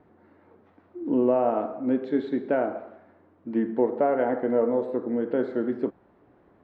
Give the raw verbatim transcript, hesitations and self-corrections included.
la necessità di portare anche nella nostra comunità il servizio